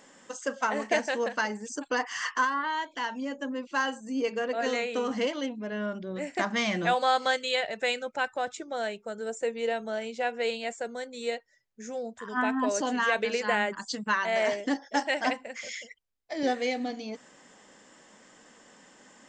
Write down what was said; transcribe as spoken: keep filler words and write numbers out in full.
Você falou que a sua faz isso para. Ah, tá. A minha também fazia. Agora que Olha eu tô aí. relembrando, tá É vendo? uma mania, vem no pacote mãe. Quando você vira mãe, já vem essa mania junto no Ah, pacote de sonada já habilidades. ativada. É. Já veio a mania.